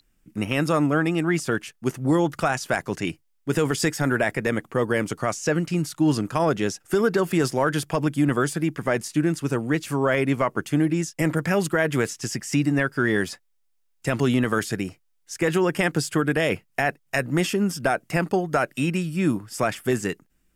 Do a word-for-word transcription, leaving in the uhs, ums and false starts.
in hands-on learning and research with world-class faculty. With over six hundred academic programs across seventeen schools and colleges, Philadelphia's largest public university provides students with a rich variety of opportunities and propels graduates to succeed in their careers. Temple University. Schedule a campus tour today at admissions dot temple dot e d u slash visit.